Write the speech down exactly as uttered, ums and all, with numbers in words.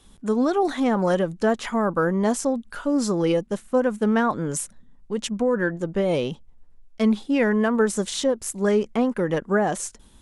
The little hamlet of Dutch Harbor nestled cozily at the foot of the mountains which bordered the bay, and here numbers of ships lay anchored at rest.